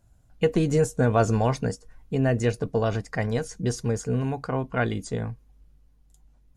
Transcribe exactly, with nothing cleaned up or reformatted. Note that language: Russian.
Это единственная возможность и надежда положить конец бессмысленному кровопролитию.